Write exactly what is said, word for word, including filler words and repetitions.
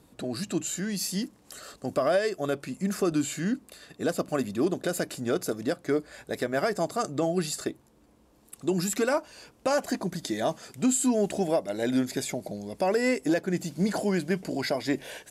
donc juste au-dessus ici. Donc pareil, on appuie une fois dessus, et là ça prend les vidéos, donc là ça clignote, ça veut dire que la caméra est en train d'enregistrer. Donc jusque là, pas très compliqué, hein. Dessous on trouvera bah, la notification qu'on va parler, la connectique micro U S B pour recharger